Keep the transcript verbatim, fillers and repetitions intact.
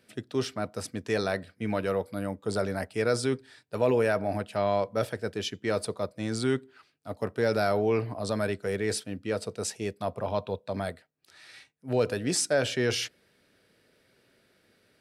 konfliktus, mert ezt mi tényleg, mi magyarok nagyon közelinek érezzük, de valójában, hogyha befektetési piacokat nézzük, akkor például az amerikai részvénypiacot ez hét napra hatotta meg. Volt egy visszaesés,